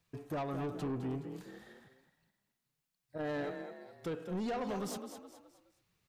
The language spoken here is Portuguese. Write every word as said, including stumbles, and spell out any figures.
dela no YouTube. É, e ela manda